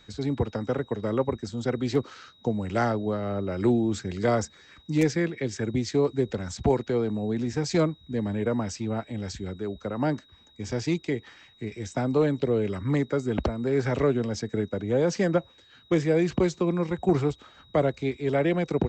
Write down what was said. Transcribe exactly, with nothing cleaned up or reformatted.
Esto es importante recordarlo porque es un servicio como el agua, la luz, el gas, y es el, el servicio de transporte o de movilización de manera masiva en la ciudad de Bucaramanga. Es así que, eh, estando dentro de las metas del plan de desarrollo en la Secretaría de Hacienda, pues se ha dispuesto unos recursos para que el área metropolitana